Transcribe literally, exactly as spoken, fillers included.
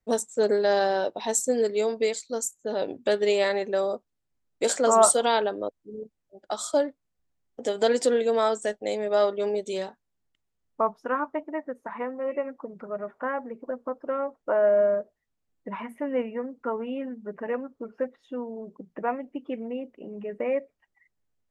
بس ال... بحس ان اليوم بيخلص بدري، يعني لو بيخلص اه بسرعة لما تكوني متأخر هتفضلي طول اليوم عاوزة تنامي بقى واليوم يضيع. فبصراحة فكرة الصحيان بدري أنا كنت جربتها قبل كده فترة، ف بحس ان اليوم طويل بطريقة ما توصفش، وكنت بعمل فيه كمية انجازات